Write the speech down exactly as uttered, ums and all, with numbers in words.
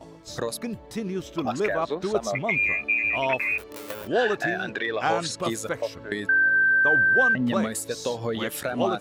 Cross continues to live up to its mantra of quality and perfection. The one place where quality